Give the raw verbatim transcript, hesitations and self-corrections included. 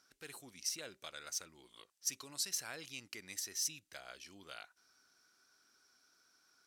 perjudicial para la salud. Si conoces a alguien que necesita ayuda,